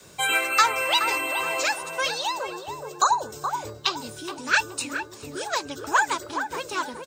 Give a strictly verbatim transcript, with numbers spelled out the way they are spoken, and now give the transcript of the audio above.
A ribbon just for you. Oh, and if you'd like to, you and a grown-up can print out a